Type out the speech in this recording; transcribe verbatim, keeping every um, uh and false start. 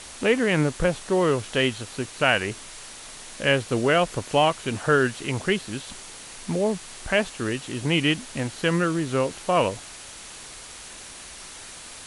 Later in the pastoral stage of society, as the wealth of flocks and herds increases, more pasturage is needed and similar results follow.